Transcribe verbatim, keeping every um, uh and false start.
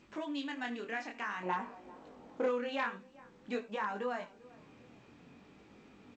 พรุ่งนี้มันวันหยุดราชการแล้วรู้หรือยังหยุดยาวด้วย